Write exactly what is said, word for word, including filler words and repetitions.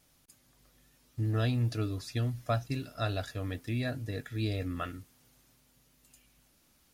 No hay introducción fácil a la geometría de Riemann.